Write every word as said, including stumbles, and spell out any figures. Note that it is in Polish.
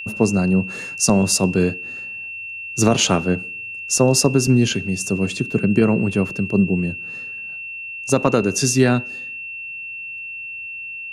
W Poznaniu są osoby z Warszawy, są osoby z mniejszych miejscowości, które biorą udział w tym podboomie. Zapada decyzja,